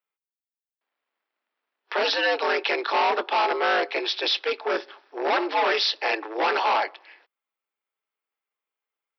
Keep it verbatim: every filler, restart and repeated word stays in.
President Lincoln called upon Americans to speak with one voice and one heart.